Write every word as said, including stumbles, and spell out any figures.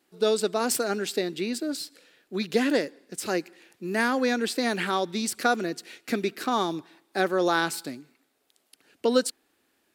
Those of us that understand Jesus, we get it. It's like now we understand how these covenants can become everlasting. But let's